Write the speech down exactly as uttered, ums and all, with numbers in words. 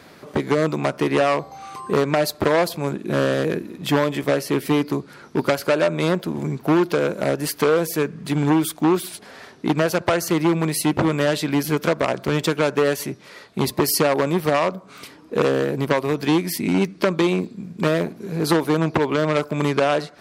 pegando o material é, mais próximo é, de onde vai ser feito o cascalhamento, encurta a distância, diminui os custos, e nessa parceria o município, né, agiliza o seu trabalho. Então a gente agradece em especial o Anivaldo, é, Anivaldo Rodrigues, e também, né, resolvendo um problema da comunidade